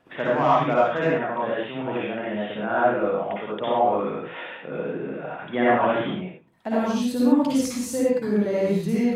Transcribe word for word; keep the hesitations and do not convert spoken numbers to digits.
Ça arrive après, mais l'implantation régionale et nationale, euh, entre-temps, euh, euh, rien n'a signé. Alors justement, qu'est-ce que c'est que l'A F D ?